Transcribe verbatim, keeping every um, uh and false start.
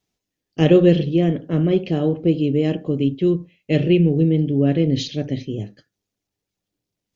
Aro berrian hamaika aurpegi beharko ditu herri mugimenduaren estrategiak.